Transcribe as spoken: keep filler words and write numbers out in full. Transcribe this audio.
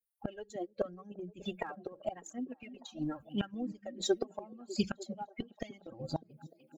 Quell'oggetto non identificato era sempre più vicino, la musica di sottofondo si faceva più tenebrosa.